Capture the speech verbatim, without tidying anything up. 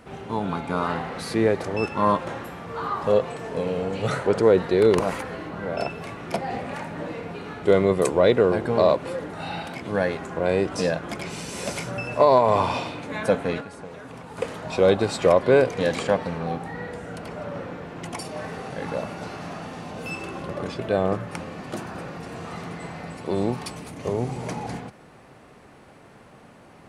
Oh my god. See, I told you. Uh, Uh-oh. What do I do? Yeah. Do I move it right or up? Right. Right? Yeah. Oh. It's okay. You can still... Should I just drop it? Yeah, just drop it in the loop. There you go. Push it down. Ooh. Ooh.